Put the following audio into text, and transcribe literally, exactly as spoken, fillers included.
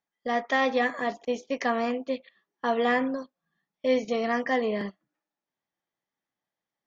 La talla, artísticamente hablando, es de gran calidad.